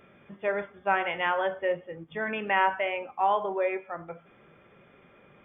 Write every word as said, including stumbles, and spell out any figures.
service design analysis and journey mapping, all the way from